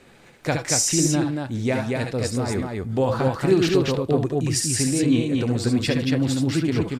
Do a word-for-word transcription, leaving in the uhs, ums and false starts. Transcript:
Как сильно я это знаю. Бог открыл что-то об исцелении этому замечательному служителю.